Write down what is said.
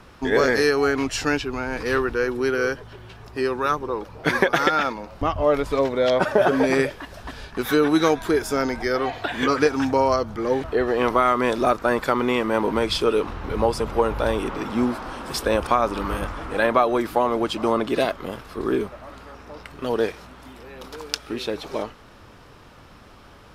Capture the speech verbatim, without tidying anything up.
Yeah. But Edwin in the trenches, man, every day with us. He a rapper though. We behind him. My artist over there. You feel me? We gonna put something together. Let them boys blow. Every environment, a lot of things coming in, man. But make sure that the most important thing is the youth and staying positive, man. It ain't about where you from and what you're doing to get at, man. For real. Know that. Appreciate you, Paul.